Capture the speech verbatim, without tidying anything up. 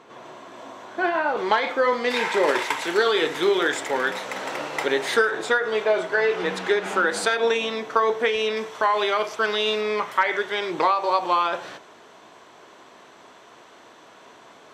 Ah, micro mini torch. It's really a jeweler's torch, but it sure, certainly does great, and it's good for acetylene, propane, polyethylene, hydrogen, blah blah blah.